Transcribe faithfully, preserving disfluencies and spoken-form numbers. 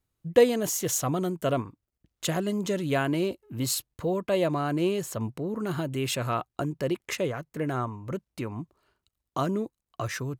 उड्डयनस्य समनन्तरं challenger याने विस्फोटयमाने सम्पूर्णः देशः अन्तरिक्षयात्रिणां मृत्युम् अनु अशोचत्।